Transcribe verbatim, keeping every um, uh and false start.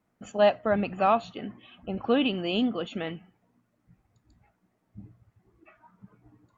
slept from exhaustion, including the Englishman.